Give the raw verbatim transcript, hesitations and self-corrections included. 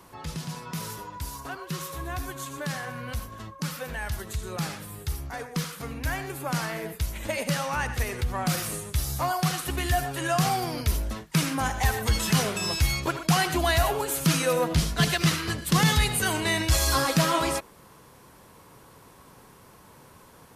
I'm just an average man with an average life. I work from nine to five. Hey, hell, I pay the price. All I want is to be left alone in my average home. But why do I always feel like I'm in the twilight zone? And I always